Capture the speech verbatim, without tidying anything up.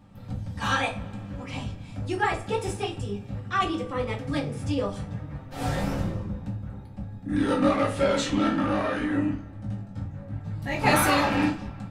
Got it. Okay, you guys get to safety. I need to find that flint and steel. You're not a fast learner, are you? Hi, Cassie.